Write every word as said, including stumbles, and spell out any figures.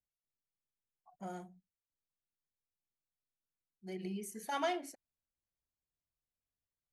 Ah, delícia. Sua mãe,